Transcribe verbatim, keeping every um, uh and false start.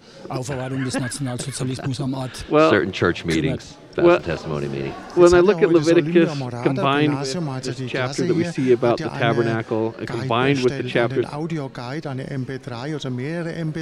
Auferweihung des Nationalsozialismus am Ort. Well, certain church meetings. That's well, a testimony meeting. When I look at Leviticus combined with this chapter that we see about the tabernacle, and combined with the chapters